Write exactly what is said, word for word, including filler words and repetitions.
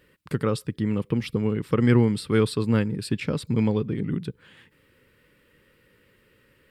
как раз-таки именно в том, что мы формируем свое сознание сейчас, мы молодые люди.